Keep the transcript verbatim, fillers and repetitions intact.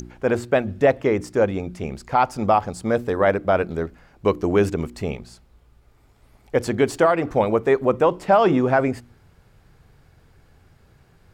that have spent decades studying teams. Katzenbach and Smith, they write about it in their book, The Wisdom of Teams. It's a good starting point. What, they, what they'll tell you, having